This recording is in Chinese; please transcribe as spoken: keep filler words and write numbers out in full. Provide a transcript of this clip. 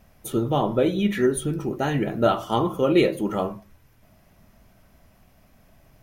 存放唯一值存储单元的行和列组成。